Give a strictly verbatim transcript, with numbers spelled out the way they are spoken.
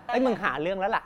ไอ้มึงหาเรื่องแล้วล่ะ